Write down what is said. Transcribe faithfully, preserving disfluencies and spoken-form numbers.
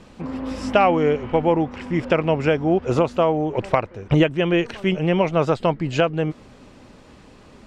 Stały poboru krwi w Tarnobrzegu został otwarty. Jak wiemy, krwi nie można zastąpić żadnym